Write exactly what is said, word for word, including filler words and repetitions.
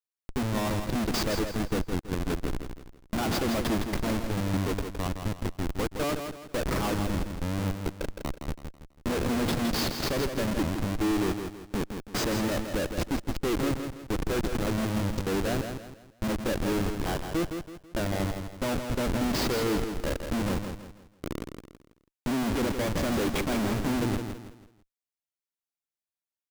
Not so much as planting the content that you worked on, but how you and there's these subtle things that you can do with saying that, that speaking statement, the first how you need to say that, make that really impactful. Um, don't, don't be so, uh, you know, when you get up on Sunday trying to